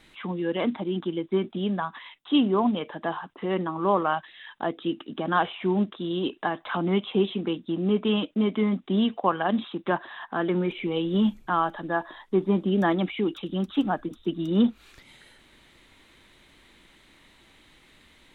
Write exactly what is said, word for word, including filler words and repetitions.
Shungyuren Taringi Dina, Ji Yong Netada Per Nanglola, Jig Gana Shunki, Tanu Chasing Begi, Nedun D. Kolan, Shika, Limushui, Tanda, Lizendina, Yamshu, Chicken Ching at the Sigi.